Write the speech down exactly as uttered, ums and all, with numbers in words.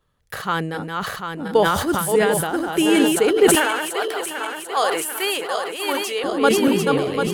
کھانا کھانا بہت زیادہ تیل سے لتھڑا اور اس سے مجھے